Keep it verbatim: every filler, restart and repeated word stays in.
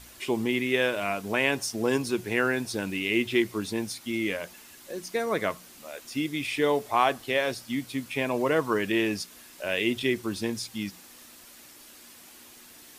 social media. Uh, Lance Lynn's appearance on the A J Brzezinski. Uh, it's kind of like a, a T V show, podcast, YouTube channel, whatever it is. Uh, A J Brzezinski's